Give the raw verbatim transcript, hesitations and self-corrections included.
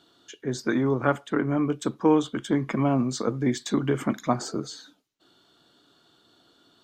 is that you will have to remember to pause between commands of these two different classes.